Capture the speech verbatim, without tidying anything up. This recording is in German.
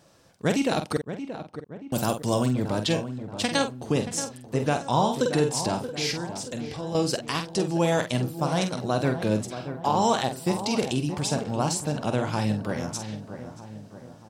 Ready to upgrade, ready to upgrade, ready to without blowing your budget? Check out Quince. They've got all the good stuff, shirts and polos, activewear, and fine leather goods, all at fifty to eighty percent less than other high-end brands.